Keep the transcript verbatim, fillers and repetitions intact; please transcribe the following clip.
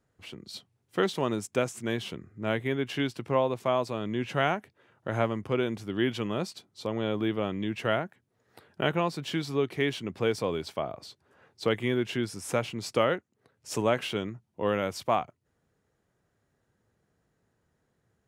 options. First one is destination. Now I can either choose to put all the files on a new track or have them put it into the region list. So I'm going to leave it on new track. And I can also choose the location to place all these files. So I can either choose the session start, selection, or at a spot.